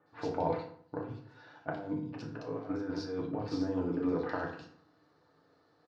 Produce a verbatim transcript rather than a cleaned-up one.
football, right? Um, the, the, what's his name in the middle of the park?